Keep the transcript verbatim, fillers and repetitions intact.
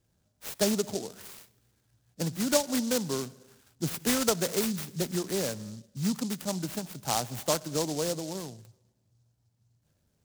Stay the course. And if you don't remember the spirit of the age that you're in, you can become desensitized and start to go the way of the world.